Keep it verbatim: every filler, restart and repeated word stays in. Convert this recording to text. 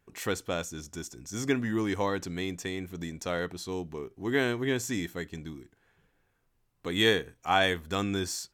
trespass this distance. This is gonna be really hard to maintain for the entire episode, but we're gonna we're gonna see if I can do it. But yeah, I've done this